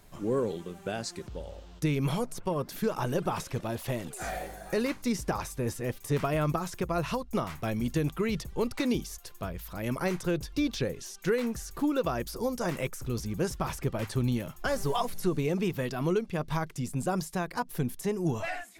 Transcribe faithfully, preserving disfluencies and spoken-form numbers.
World of Basketball. Dem Hotspot für alle Basketballfans. Erlebt die Stars des F C Bayern Basketball hautnah bei Meet and Greet und genießt bei freiem Eintritt D Js, Drinks, coole Vibes und ein exklusives Basketballturnier. Also auf zur B M W-Welt am Olympiapark diesen Samstag ab fünfzehn Uhr.